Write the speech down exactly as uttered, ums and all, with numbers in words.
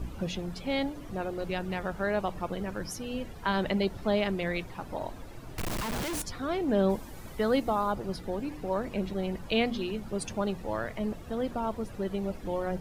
Pushing Tin, another movie I've never heard of, I'll probably never see, um, and they play a married couple. At this time, though, Billy Bob was forty-four, Angeline, Angie was twenty-four, and Billy Bob was living with Laura